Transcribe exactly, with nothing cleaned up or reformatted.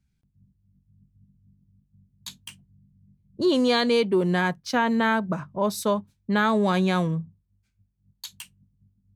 Ịnyịnya edo na-acha na agba ọsọ n'ọwụwa anyanwụ.